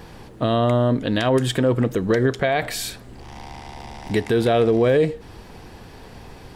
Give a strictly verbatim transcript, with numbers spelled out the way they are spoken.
Um, and now we're just going to open up the regular packs. Get those out of the way.